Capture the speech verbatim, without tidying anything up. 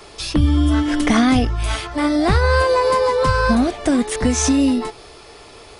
深い、もっと美しい。